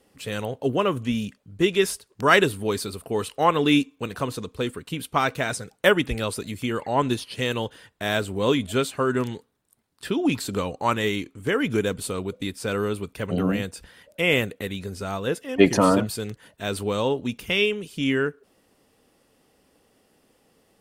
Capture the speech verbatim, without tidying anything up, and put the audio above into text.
channel, one of the biggest, brightest voices, of course, on Elite when it comes to the Play for Keeps podcast and everything else that you hear on this channel as well. You just heard him two weeks ago on a very good episode with the Et Ceteras with Kevin mm-hmm. Durant and Eddie Gonzalez and Big Pierce time. Simpson as well. We came here